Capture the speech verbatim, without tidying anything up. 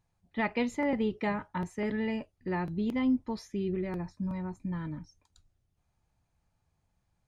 Raquel se dedica a hacerle la vida imposible a las nuevas nanas.